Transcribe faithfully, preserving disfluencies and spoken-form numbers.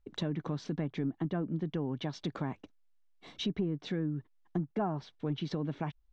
tiptoed across the bedroom and opened the door just a crack. She peered through and gasped when she saw the flash